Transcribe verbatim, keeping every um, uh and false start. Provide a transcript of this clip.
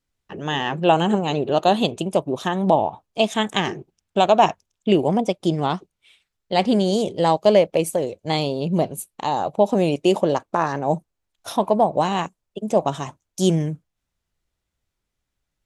ผ่านมาเรานั่งทำงานอยู่แล้วก็เห็นจิ้งจกอยู่ข้างบ่อไอ้ยข้างอ่างเราก็แบบหรือว่ามันจะกินวะแล้วทีนี้เราก็เลยไปเสิร์ชในเหมือนเอ่อพวกคอมมูนิตี้คนรักปลาเนาะเขาก็บอกว่าจิ้งจกอะค่ะกิน